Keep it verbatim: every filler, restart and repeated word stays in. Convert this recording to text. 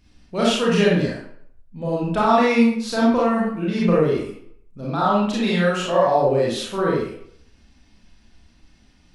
West Virginia, Montani Semper Liberi. The mountaineers are always free.